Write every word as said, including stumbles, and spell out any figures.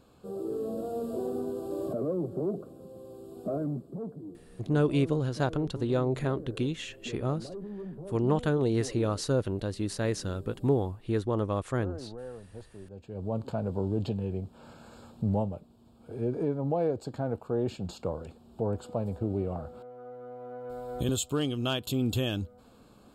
Hello, folk. I'm Pokey. No evil has happened to the young Count de Guiche, she asked, for not only is he our servant, as you say, sir, but more, he is one of our friends. It's very rare in history that you have one kind of originating moment. It, in a way, it's a kind of creation story for explaining who we are. In the spring of nineteen ten,